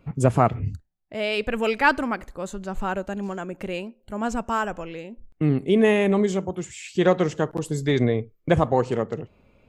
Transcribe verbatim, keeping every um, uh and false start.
Τζαφάρ. Ε, υπερβολικά τρομακτικός ο Τζαφάρ όταν ήμουν μικρή. Τρομάζα πάρα πολύ. Mm, είναι νομίζω από τους χειρότερους κακούς της Disney. Δεν θα πω χειρότερος.